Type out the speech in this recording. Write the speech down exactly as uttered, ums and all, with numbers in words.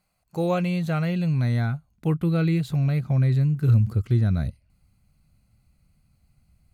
ग'वानि जानाय-लोंनाया पुर्तगाली संनाय-खावनायजों गोहोम खोख्लैजानाय।